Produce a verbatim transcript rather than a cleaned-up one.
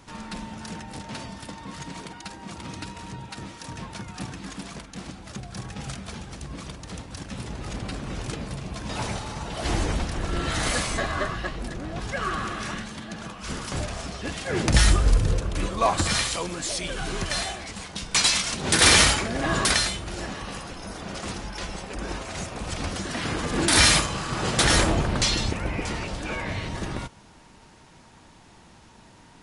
You lost sown the seed.